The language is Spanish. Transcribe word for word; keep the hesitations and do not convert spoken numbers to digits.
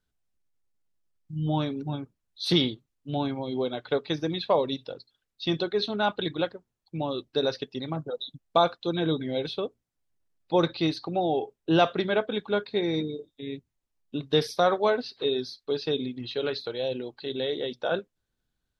Muy, muy, sí, muy, muy buena. Creo que es de mis favoritas. Siento que es una película que, como de las que tiene mayor impacto en el universo, porque es como la primera película que eh, de Star Wars es pues el inicio de la historia de Luke y Leia y tal.